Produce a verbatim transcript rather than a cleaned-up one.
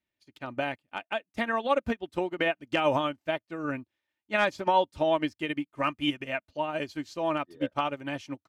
to come back. Uh, uh, Tanner, a lot of people talk about the go-home factor and, you know, some old-timers get a bit grumpy about players who sign up yeah. to be part of a national